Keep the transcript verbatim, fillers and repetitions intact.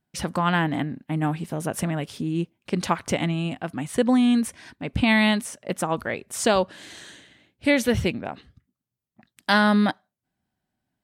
have gone on, and I know he feels that same way. Like he can talk to any of my siblings, my parents. It's all great. So here's the thing though. Um,